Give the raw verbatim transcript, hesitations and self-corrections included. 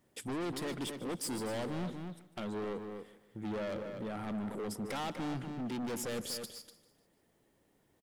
wohl täglich Brot zu sorgen. Also wir, wir haben einen großen Garten, in dem wir selbst